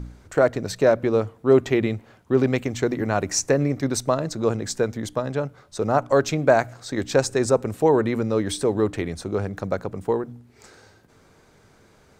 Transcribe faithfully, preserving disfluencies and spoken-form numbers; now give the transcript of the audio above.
Retracting the scapula, rotating, really making sure that you're not extending through the spine. So go ahead and extend through your spine, John. So not arching back, so your chest stays up and forward even though you're still rotating. So go ahead and come back up and forward.